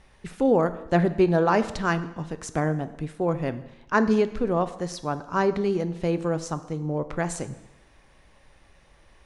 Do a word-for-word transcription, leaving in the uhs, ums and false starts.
Before, there had been a lifetime of experiment before him, and he had put off this one idly in favour of something more pressing.